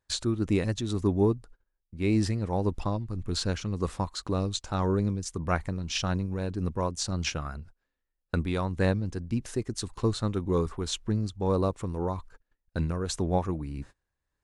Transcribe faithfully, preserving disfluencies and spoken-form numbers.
stood at the edges of the wood, gazing at all the pomp and procession of the foxgloves towering amidst the bracken and shining red in the broad sunshine, and beyond them into deep thickets of close undergrowth where springs boil up from the rock and nourish the water-weed.